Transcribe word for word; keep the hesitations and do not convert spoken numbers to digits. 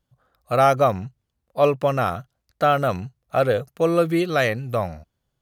रागम, अल्पना, तनम आरो पल्लवी लाइन दं।